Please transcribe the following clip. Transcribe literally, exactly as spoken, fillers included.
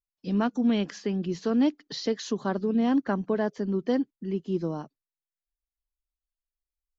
Emakumeek zein gizonek sexu jardunean kanporatzen duten likidoa.